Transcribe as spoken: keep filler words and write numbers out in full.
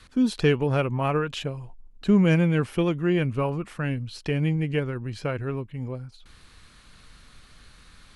Sue's table had a moderate show. Two men in their filigree and velvet frames standing together beside her looking-glass.